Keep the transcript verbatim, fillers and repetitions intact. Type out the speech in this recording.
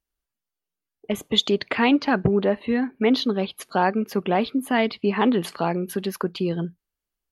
Es besteht kein Tabu dafür, Menschenrechtsfragen zur gleichen Zeit wie Handelsfragen zu diskutieren.